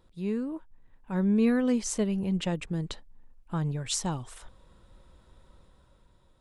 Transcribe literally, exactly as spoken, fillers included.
You are merely sitting in judgment on yourself.